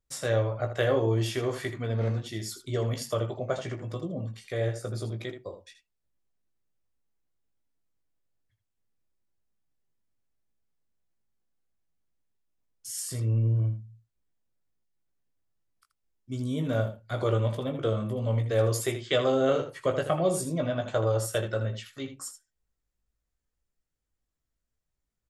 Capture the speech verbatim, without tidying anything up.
Céu, até hoje eu fico me lembrando disso. E é uma história que eu compartilho com todo mundo que quer saber sobre K-pop. Sim. Menina, agora eu não tô lembrando o nome dela. Eu sei que ela ficou até famosinha, né, naquela série da Netflix.